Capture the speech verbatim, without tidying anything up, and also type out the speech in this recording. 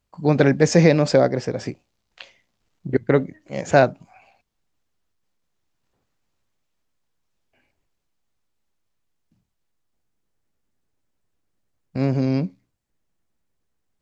Contra el P S G no se va a crecer así. Yo creo que, o sea, ujú.